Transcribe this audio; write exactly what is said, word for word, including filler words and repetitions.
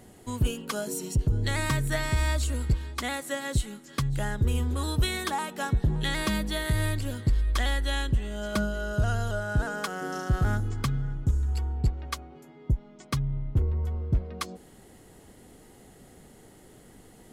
moving cause it's necessary, necessary. Got me moving like I'm legendary, legendary.